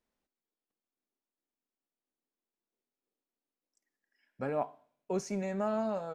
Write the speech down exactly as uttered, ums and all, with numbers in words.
Bah alors, au cinéma,